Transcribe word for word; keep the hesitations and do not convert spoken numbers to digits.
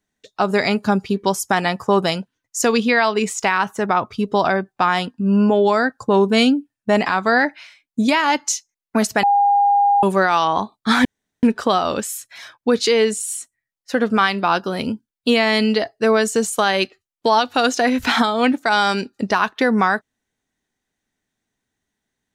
of their income people spend on clothing. So we hear all these stats about people are buying more clothing than ever, yet we're spending overall on clothes, which is sort of mind-boggling. And there was this like blog post I found from Doctor Mark